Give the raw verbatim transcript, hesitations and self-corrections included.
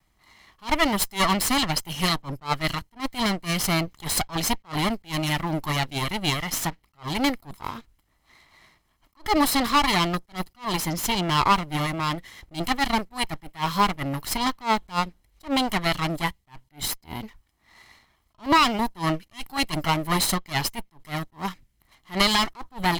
Harvennustyö on selvästi helpompaa verrattuna tilanteeseen, jossa olisi paljon pieniä runkoja vieri vieressä, Kallinen kuvaa. Kokemus on harjaannuttanut Kallisen silmää arvioimaan, minkä verran puita pitää harvennuksilla kaataa ja minkä verran jättää pystyyn. Omaan nutuun ei kuitenkaan voi sokeasti tukeutua. Hänellä on apuväline